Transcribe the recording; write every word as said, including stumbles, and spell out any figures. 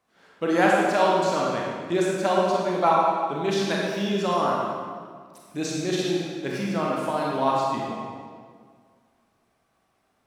But he has to tell them something. He has to tell them something about the mission that he's on. This mission that he's on to find lost people.